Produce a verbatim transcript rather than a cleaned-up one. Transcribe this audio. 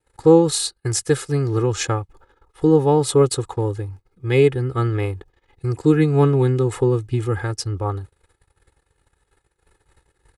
Close and stifling little shop, full of all sorts of clothing, made and unmade, including one window full of beaver hats and bonnets.